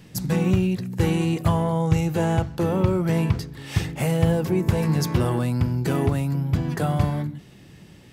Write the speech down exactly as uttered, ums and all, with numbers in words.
Made, they all evaporate. Everything is blowing, going, gone.